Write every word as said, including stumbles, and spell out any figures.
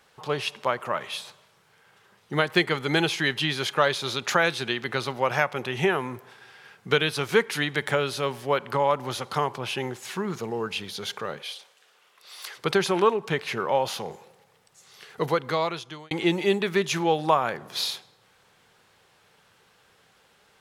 accomplished by Christ. You might think of the ministry of Jesus Christ as a tragedy because of what happened to him, but it's a victory because of what God was accomplishing through the Lord Jesus Christ. But there's a little picture also of what God is doing in individual lives.